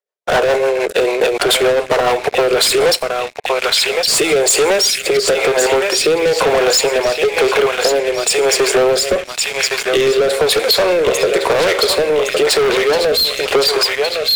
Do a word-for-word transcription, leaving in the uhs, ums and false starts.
harán en, en tu ciudad para un poco de los cines, para un poco de los cines. Siguen cines, sigue tanto en el multicine como en la cinemateca, creo que también en el cine seis de agosto. Y las funciones son bastante económicas, son quince bolivianos, entonces